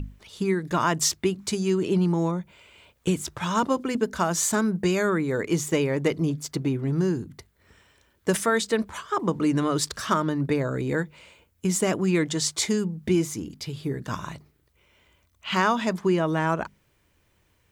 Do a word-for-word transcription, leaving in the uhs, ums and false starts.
hear God speak to you anymore, it's probably because some barrier is there that needs to be removed. The first and probably the most common barrier is that we are just too busy to hear God. How have we allowed